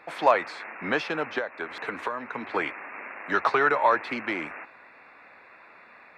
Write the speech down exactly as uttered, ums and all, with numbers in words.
Flights, mission objectives confirmed complete. You're clear to R T B.